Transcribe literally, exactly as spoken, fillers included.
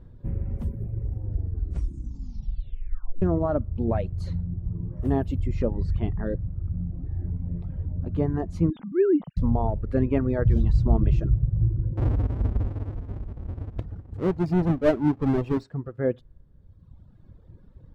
A lot of blight, and actually two shovels can't hurt. Again, that seems really small, but then again, we are doing a small mission. For disease and blunt measures, come prepared.